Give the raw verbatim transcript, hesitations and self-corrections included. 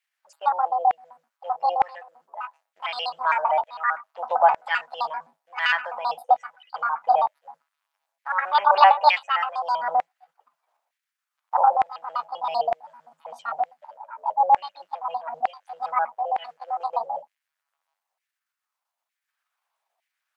उसके बाद जब ये वर्षक नाइनटीन भाग रहे थे और तू तो बात जानती है ना तो दहेज के खिलाफ भी रहती है। हमने बोला कि ऐसा नहीं है और मैंने बोला कि नहीं फिर शादी हमने बोला कि चलो हम ये बात करें तो नहीं